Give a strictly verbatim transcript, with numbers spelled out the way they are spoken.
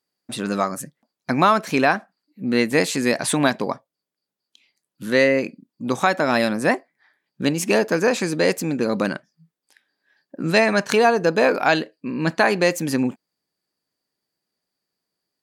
של הדבר הזה. הגמרא מתחילה בזה שזה אסור מהתורה, ודוחה את הרעיון הזה, ונסגרת על זה שזה בעצם מדרבנן, ומתחילה לדבר על מתי בעצם זה מותר.